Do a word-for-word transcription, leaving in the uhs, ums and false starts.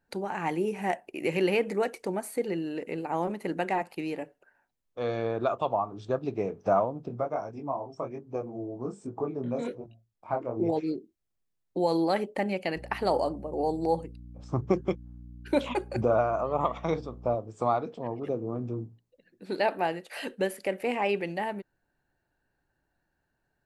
طبق عليها اللي هي دلوقتي تمثل ال- العوامة البجعة الكبيرة. آه لا طبعا مش جاب لي جاب، ده عوامة البجعة دي معروفة جدا، وبص كل الناس حاجة بيها. وال... والله التانية كانت أحلى وأكبر والله. ده أغرب حاجة شفتها، بس ما عادتش موجودة اليومين دول. لا معلش، بس كان فيها عيب إنها